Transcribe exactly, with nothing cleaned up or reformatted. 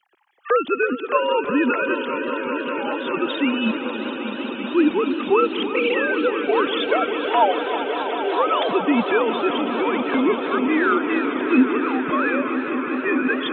President of the United States, also the sea, Cleveland Cliffs, and of course Scott Hall. For all the details, this is going to premiere in Cleveland, Ohio.